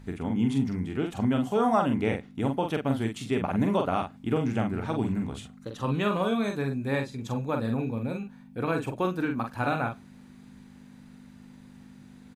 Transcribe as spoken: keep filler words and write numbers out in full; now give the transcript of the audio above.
좀 임신 중지를 전면 허용하는 게 이 헌법재판소의 취지에 맞는 거다 이런 주장들을 하고 있는 거죠. 그러니까 전면 허용해야 되는데 지금 정부가 내놓은 거는 여러 가지 조건들을 막 달아놔.